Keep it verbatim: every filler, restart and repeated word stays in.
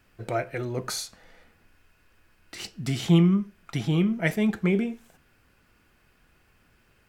but it looks Dihim, Dihim, I think, maybe?